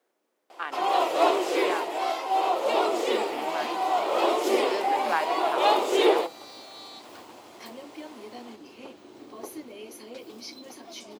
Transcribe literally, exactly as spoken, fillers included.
อ่านหนังสือพิมพ์หรือยังรู้ไหมเรื่องนั้นกลายเป็นข่าวแล้ว감염병 예방을 위해 버스 내에서의 음식물 섭취는